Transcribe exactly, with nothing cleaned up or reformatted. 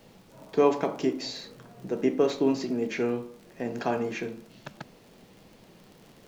twelve Cupcakes The Paper Stone Signature and Carnation